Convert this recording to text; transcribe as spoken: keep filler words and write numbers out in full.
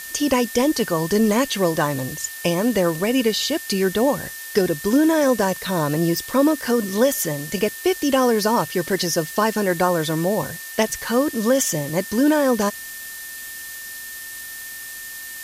guaranteed identical to natural diamonds. And they're ready to ship to your door. Go to Blue Nile dot com and use promo code LISTEN to get fifty dollars off your purchase of five hundred dollars or more. That's code LISTEN at Blue Nile dot com.